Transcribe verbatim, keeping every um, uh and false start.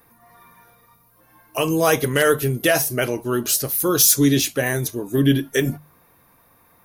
Unlike American death metal groups, the first Swedish bands were rooted in